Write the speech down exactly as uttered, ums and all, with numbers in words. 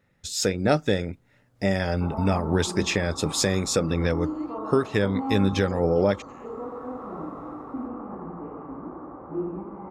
say nothing and not risk the chance of saying something that would hurt him in the general election.